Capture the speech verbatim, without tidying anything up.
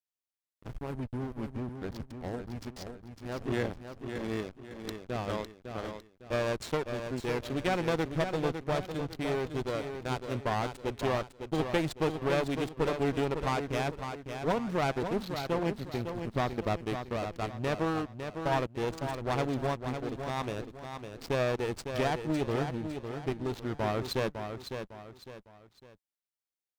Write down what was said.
That's why we do what we do. That's all we've experienced. Yeah, yeah, yeah, yeah. No, no, no. Uh, that's certainly true there. So we got another couple of questions here to the, not inbox, but to our little Facebook thread. We just put up, we were doing a podcast. One driver, this is so interesting since we're talking about big trucks. I've never thought of this. This is why we want people to comment. Said, it's Jack Wheeler, who's a big listener of ours, said,